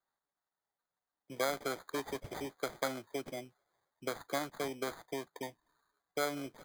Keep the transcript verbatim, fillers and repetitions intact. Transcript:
Bardzo skrycie przyciska swoim cudem, bez końca i bez skutku, pełni